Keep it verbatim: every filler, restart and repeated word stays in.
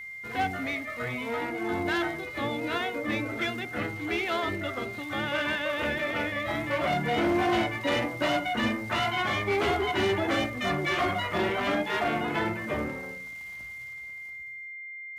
Set me free, that's the song I sing till they put me under the sleigh.